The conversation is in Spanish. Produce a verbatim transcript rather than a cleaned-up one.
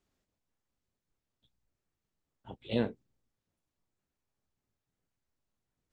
Ah, bien.